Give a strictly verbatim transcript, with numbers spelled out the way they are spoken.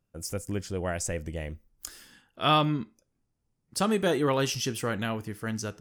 That's that's literally where I saved the game. Um, tell me about your relationships right now with your friends at